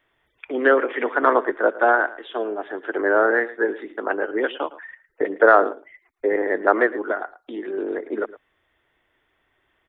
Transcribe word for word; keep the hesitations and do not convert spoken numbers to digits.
Un neurocirujano lo que trata son las enfermedades del sistema nervioso central, eh, la médula y, el, y lo